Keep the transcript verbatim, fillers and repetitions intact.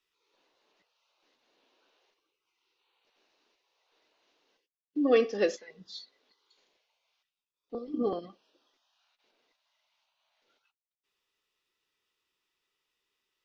Muito recente. Uhum.